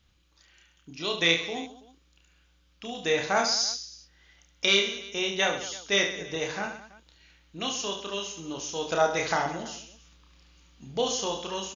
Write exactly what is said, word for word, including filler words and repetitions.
Yo dejo, tú dejas, él, ella, usted deja, nosotros, nosotras dejamos, vosotros,